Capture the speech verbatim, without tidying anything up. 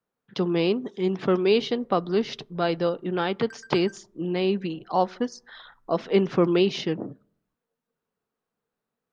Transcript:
Domain information published by the United States Navy Office of Information.